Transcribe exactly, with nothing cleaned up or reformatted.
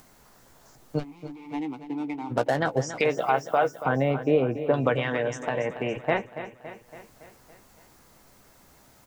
मैंने मशीनों के नाम बताया ना, उसके आसपास खाने की एकदम बढ़िया व्यवस्था रहती है।